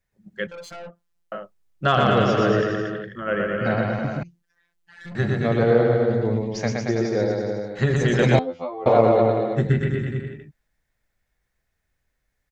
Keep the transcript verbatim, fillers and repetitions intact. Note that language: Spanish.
¿Qué tal? No, no, no, sí, sí. No lo haría. Ah, no le veo ningún sentido, o sea, Sí, es como tampoco. favorable.